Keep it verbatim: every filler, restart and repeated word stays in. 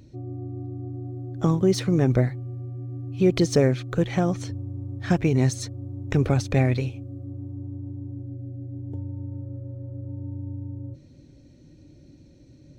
Always remember, you deserve good health, happiness, and prosperity.